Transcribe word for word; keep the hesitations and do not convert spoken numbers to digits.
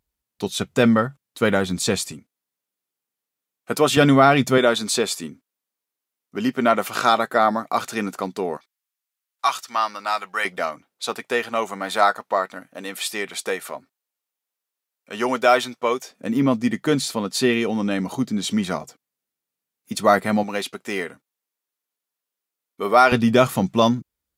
tot september tweeduizend zestien. Het was januari tweeduizend zestien. We liepen naar de vergaderkamer achterin het kantoor. Acht maanden na de breakdown zat ik tegenover mijn zakenpartner en investeerder Stefan. Een jonge duizendpoot en iemand die de kunst van het serieondernemen goed in de smiezen had. Iets waar ik hem om respecteerde. We waren die dag van plan